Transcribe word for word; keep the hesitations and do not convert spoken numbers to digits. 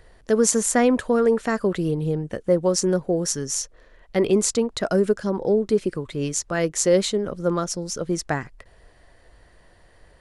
There was the same toiling faculty in him that there was in the horses, an instinct to overcome all difficulties by exertion of the muscles of his back.